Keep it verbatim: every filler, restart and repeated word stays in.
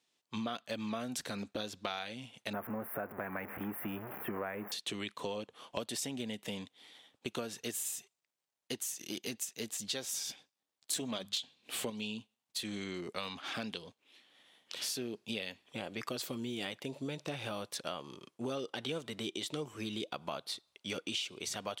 Ma- a month can pass by and I've not sat by my P C to write, to record, or to sing anything, because it's it's it's it's just too much for me to um, handle. So yeah, yeah. Because for me, I think mental health. Um, well, at the end of the day, it's not really about your issue. It's about